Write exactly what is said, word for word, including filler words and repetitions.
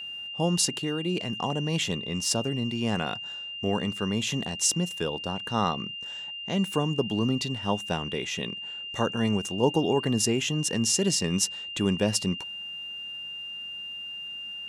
Home security and automation in southern Indiana. More information at smithville dot com. And from the Bloomington Health Foundation, partnering with local organizations and citizens to invest in